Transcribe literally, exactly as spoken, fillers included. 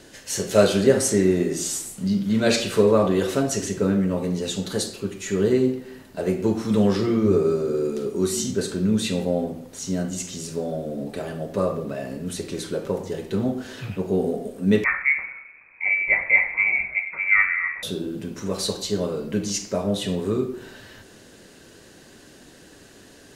Enfin, je veux dire, c'est l'image qu'il faut avoir de Irfan, c'est que c'est quand même une organisation très structurée, avec beaucoup d'enjeux euh, aussi, parce que nous, si on vend, si un disque qui se vend carrément pas, bon ben nous c'est clé sous la porte directement. Donc on, mais de pouvoir sortir deux disques par an si on veut.